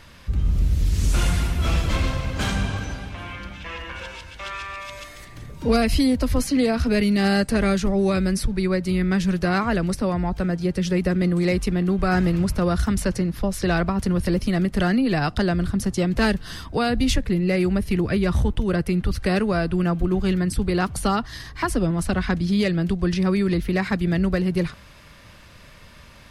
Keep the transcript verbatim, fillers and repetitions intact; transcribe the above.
وفي تفاصيل أخبارنا، تراجع منسوب وادي مجردة على مستوى معتمدية جديدة من ولاية منوبة من مستوى خمسة فاصلة أربعة وثلاثين مترا إلى أقل من خمسة أمتار وبشكل لا يمثل أي خطورة تذكر ودون بلوغ المنسوب الأقصى، حسب ما صرح به المندوب الجهوي للفلاحة بمنوبة الهدي